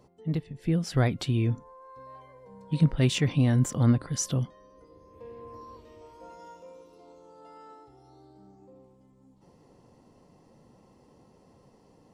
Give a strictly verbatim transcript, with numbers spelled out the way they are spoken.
And if it feels right to you, you can place your hands on the crystal.